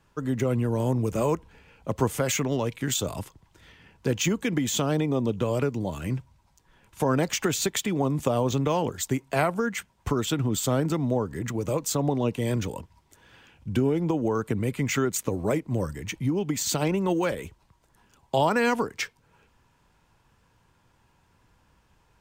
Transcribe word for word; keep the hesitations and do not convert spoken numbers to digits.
mortgage on your own without a professional like yourself, that you can be signing on the dotted line for an extra sixty-one thousand dollars. The average person who signs a mortgage without someone like Angela doing the work and making sure it's the right mortgage, you will be signing away, on average,